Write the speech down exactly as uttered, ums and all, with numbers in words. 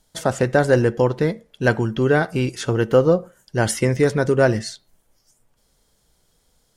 facetas del deporte, la cultura y, sobre todo, las ciencias naturales.